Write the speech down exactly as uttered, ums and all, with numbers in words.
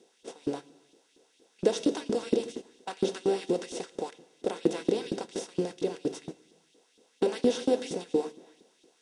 Да что там говорить, так и ждала его до сих пор, проходя время как в сонной дремоте. Она не жила без него.